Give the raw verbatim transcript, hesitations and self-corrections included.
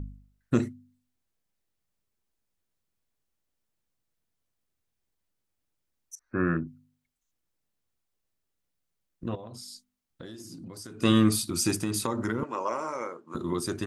Hum. Nossa. Aí você tem, vocês têm só grama lá? Você tem